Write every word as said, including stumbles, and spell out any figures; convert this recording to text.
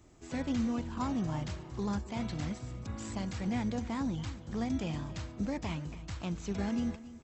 Serving North Hollywood, Los Angeles, San Fernando Valley, Glendale, Burbank, and surrounding